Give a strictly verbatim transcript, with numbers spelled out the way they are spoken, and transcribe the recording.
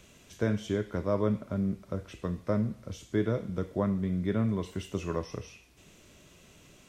l'assistència quedaven en expectant espera de quan vingueren les festes grosses.